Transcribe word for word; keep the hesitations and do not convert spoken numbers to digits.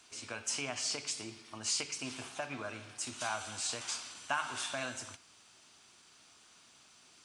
You got a T S sixty on the sixteenth of February two thousand six. That was failing to